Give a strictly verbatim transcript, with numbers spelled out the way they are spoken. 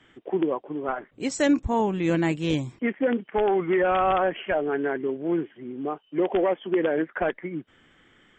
kukhulu kakhulu kazi. iSaint Paul yona ke iSaint Paul yahlangana lobunzima lokho kwasukela ngesikhathi